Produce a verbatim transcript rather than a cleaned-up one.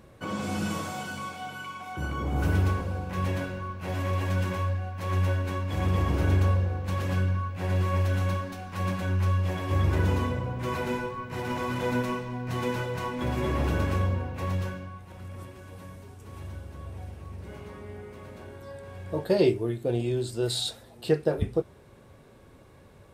Okay, we're going to use this kit that we put